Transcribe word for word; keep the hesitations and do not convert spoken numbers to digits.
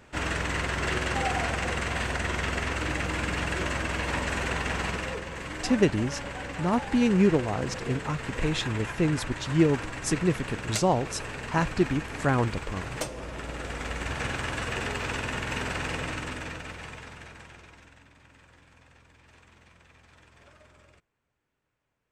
Activities not being utilized in occupation with things which yield significant results have to be frowned upon.